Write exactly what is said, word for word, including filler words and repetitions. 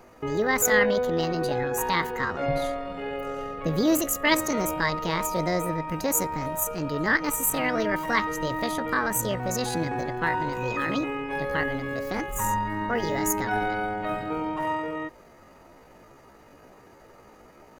The U S Army Command and General Staff College. The views expressed in this podcast are those of the participants and do not necessarily reflect the official policy or position of the Department of the Army, Department of Defense, or U S government.